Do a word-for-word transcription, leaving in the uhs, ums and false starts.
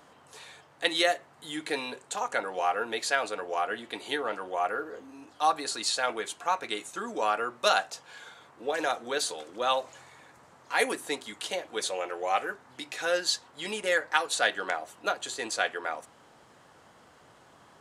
And yet, you can talk underwater and make sounds underwater. You can hear underwater. Obviously, sound waves propagate through water, but why not whistle? Well, I would think you can't whistle underwater because you need air outside your mouth, not just inside your mouth.